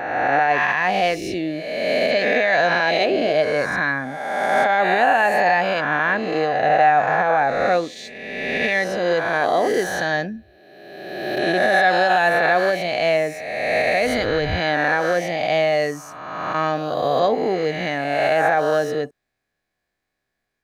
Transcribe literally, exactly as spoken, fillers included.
I had to take care of my kids. I realized that I had to be real about how I approached parenthood with my oldest son, because I realized that I wasn't as present with him and I wasn't as um vocal with him as I was with